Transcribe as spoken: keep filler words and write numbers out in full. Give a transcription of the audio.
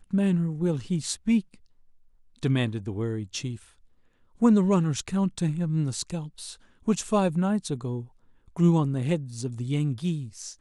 "What manner will he speak?" demanded the worried chief, "when the runners count to him the scalps which five nights ago grew on the heads of the Yengeese